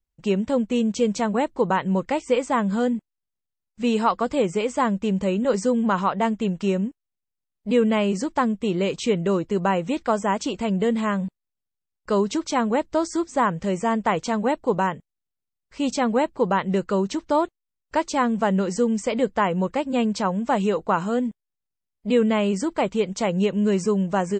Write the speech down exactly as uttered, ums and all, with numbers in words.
kiếm thông tin trên trang web của bạn một cách dễ dàng hơn. Vì họ có thể dễ dàng tìm thấy nội dung mà họ đang tìm kiếm. Điều này giúp tăng tỷ lệ chuyển đổi từ bài viết có giá trị thành đơn hàng. Cấu trúc trang web tốt giúp giảm thời gian tải trang web của bạn. Khi trang web của bạn được cấu trúc tốt, các trang và nội dung sẽ được tải một cách nhanh chóng và hiệu quả hơn. Điều này giúp cải thiện trải nghiệm người dùng và dự